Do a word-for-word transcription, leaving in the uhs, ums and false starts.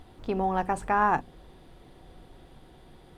กี่โมงแล้วกัสก้า